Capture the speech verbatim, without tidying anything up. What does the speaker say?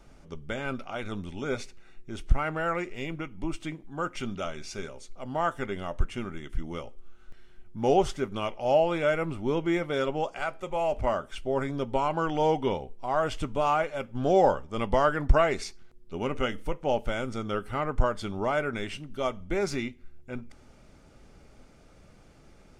The banned items list is primarily aimed at boosting merchandise sales, a marketing opportunity, if you will. Most, if not all, the items will be available at the ballpark, sporting the Bomber logo, ours to buy at more than a bargain price. The Winnipeg football fans and their counterparts in Rider Nation got busy and